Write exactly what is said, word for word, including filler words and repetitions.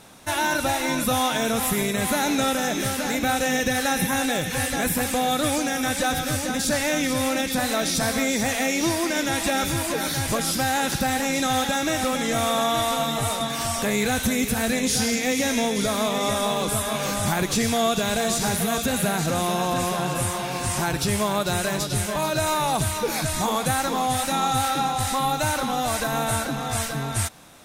به این ظاهر و سینه زن داره میبره دل از همه مثل بارون نجف میشه ایوون طلا شبیه ایوون نجف خوشبخت ترین آدم دنیا غیرتی ترین شیعه مولاست هر کی مادرش حضرت زهرا هر کی مادرش بالا مادر مادر مادر مادر